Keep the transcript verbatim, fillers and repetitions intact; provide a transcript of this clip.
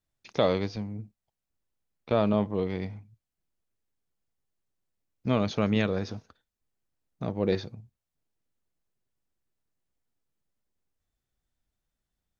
Claro, que se... Claro, no, porque... No, no, es una mierda eso. No, por eso.